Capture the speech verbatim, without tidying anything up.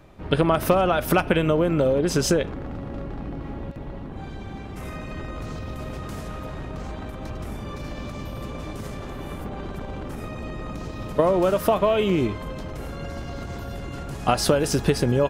Look at my fur like flapping in the wind though. This is sick. Bro, where the fuck are you? I swear this is pissing me off.